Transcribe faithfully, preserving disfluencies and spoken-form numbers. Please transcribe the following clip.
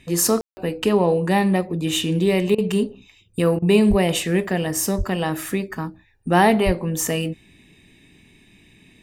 soka pekee wa Uganda kujishindia ligi ya ubingwa ya shirika la soka la Afrika baada ya kumsaidia